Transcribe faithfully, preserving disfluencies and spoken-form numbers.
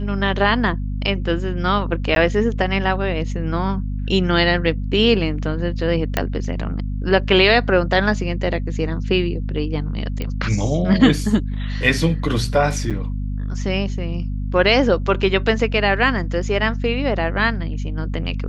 una rana. Entonces no, porque a veces está en el agua y a veces no. Y no era el reptil, entonces yo dije tal vez era una. Lo que le iba a preguntar en la siguiente era que si era anfibio, pero ahí ya no me dio tiempo. No, es, es un crustáceo. Sí, sí. Por eso, porque yo pensé que era rana, entonces si era anfibio era rana y si no tenía que